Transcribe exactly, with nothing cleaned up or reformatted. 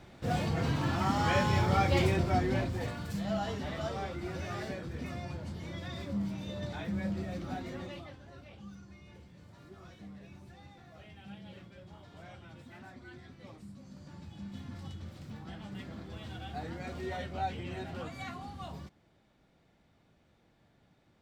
Ahí va, ahí va, quinientos.